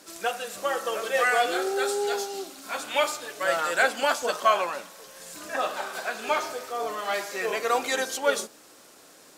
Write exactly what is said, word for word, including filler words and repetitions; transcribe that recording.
Nothing squirt over there, brother. That's, that's, that's mustard right nah, there. That's mustard coloring. Look, that's mustard coloring right there. Nigga, don't get it twisted.